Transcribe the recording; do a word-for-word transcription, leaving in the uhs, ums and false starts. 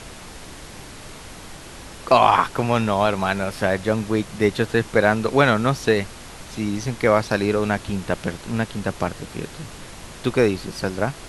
Ah, cómo no, hermano. O sea, John Wick, de hecho estoy esperando. Bueno, no sé si dicen que va a salir una quinta, per- una quinta parte, fíjate. ¿Tú qué dices? ¿Saldrá?